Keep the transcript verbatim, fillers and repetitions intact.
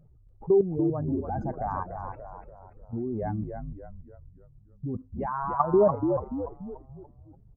พรุ่งนี้วันหยุดราชการรู้ยังหยุดยาวด้วย